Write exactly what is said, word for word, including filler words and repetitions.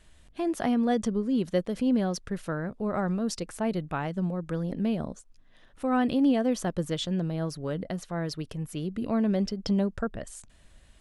Hence I am led to believe that the females prefer or are most excited by the more brilliant males. For on any other supposition the males would, as far as we can see, be ornamented to no purpose.